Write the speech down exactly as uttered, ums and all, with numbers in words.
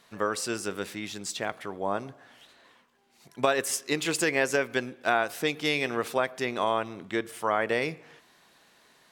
verses of Ephesians chapter one. But it's interesting, as I've been uh, thinking and reflecting on Good Friday,